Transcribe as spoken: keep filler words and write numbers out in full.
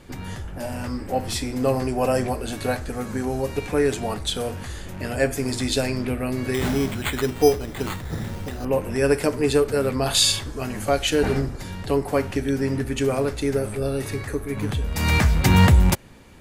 Um, obviously, not only what I want as a director of rugby, but what the players want. So, you know, everything is designed around their needs, which is important because, you know, a lot of the other companies out there are mass manufactured and don't quite give you the individuality that, that I think cookery gives you.